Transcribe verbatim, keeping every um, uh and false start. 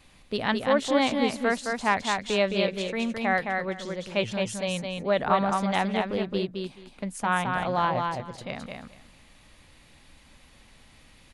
The unfortunate whose first attack should be of the extreme character which is occasionally seen would almost inevitably be consigned alive to the tomb.